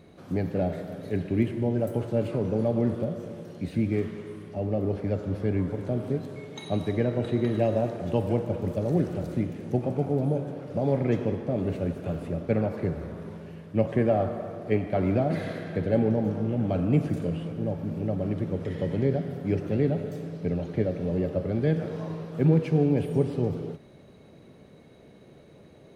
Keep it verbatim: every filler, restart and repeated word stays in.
Mientras el turismo de la Costa del Sol da una vuelta y sigue a una velocidad crucero importante, Antequera consigue ya dar dos vueltas por cada vuelta. Sí, poco a poco vamos, vamos recortando esa distancia, pero nos queda. Nos queda en calidad, que tenemos unos, unos magníficos, unos, una magnífica oferta hotelera y hostelera, pero nos queda todavía que aprender. Hemos hecho un esfuerzo